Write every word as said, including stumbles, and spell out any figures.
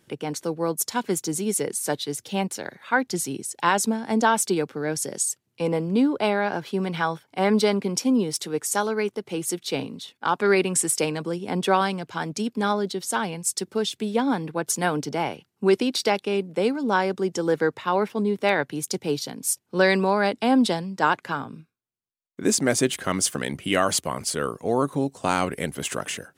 against the world's toughest diseases such as cancer, heart disease, asthma, and osteoporosis. In a new era of human health, Amgen continues to accelerate the pace of change, operating sustainably and drawing upon deep knowledge of science to push beyond what's known today. With each decade, they reliably deliver powerful new therapies to patients. Learn more at amgen dot com. This message comes from N P R sponsor Oracle Cloud Infrastructure.